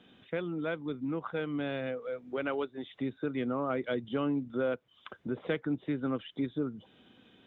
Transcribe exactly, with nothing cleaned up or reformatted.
fell in love with Nuchem uh, when I was in Shtisel. You know, I, I joined the, the second season of Shtisel